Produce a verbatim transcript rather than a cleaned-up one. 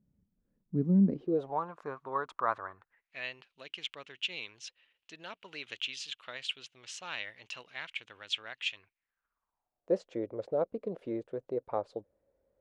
We learn that he was one of the Lord's brethren, and, like his brother James, did not believe that Jesus Christ was the Messiah until after the resurrection. This Jude must not be confused with the Apostle